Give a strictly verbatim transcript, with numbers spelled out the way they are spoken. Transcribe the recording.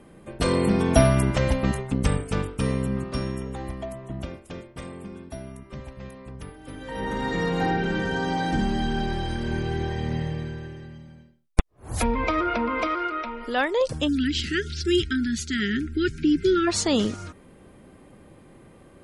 Learning English helps me understand what people are saying.